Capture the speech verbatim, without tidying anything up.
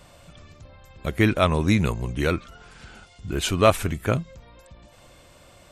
aquel anodino mundial de Sudáfrica,